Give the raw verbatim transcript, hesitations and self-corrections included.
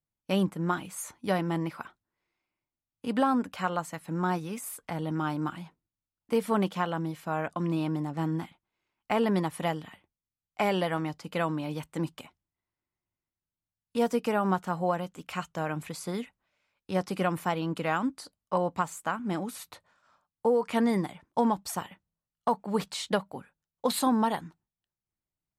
Jag är inte majs, jag är människa. Ibland kallas jag för Majis eller Maj-Maj. Det får ni kalla mig för om ni är mina vänner. Eller mina föräldrar. Eller om jag tycker om er jättemycket. Jag tycker om att ha håret i kattöronfrisyr. Jag tycker om färgen grönt och pasta med ost. Och kaniner och mopsar. Och witchdockor. Och sommaren.